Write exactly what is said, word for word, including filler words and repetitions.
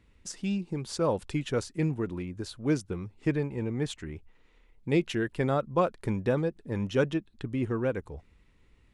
Does He Himself teach us inwardly this wisdom hidden in a mystery, nature cannot but condemn it and judge it to be heretical.